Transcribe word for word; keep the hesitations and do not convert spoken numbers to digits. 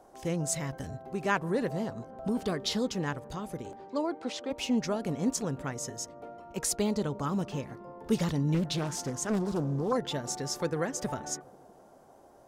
Things happen. We got rid of him, moved our children out of poverty, lowered prescription drug and insulin prices, expanded Obamacare. We got a new justice and a little more justice for the rest of us.